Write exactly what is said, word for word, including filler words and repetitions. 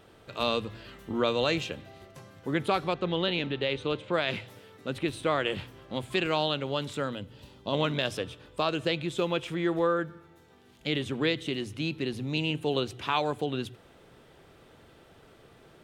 of Revelation. We're going to talk about the millennium today, so let's pray. Let's get started. I'm going to fit it all into one sermon, on one message. Father, thank you so much for your word. It is rich, it is deep, it is meaningful, it is powerful, it is